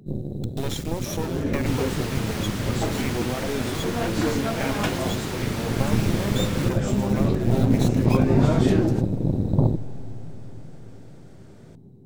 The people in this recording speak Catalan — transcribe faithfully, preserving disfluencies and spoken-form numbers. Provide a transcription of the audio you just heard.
Les flors són hermafrodites, pseudobulades, hermafrodites, de forma molt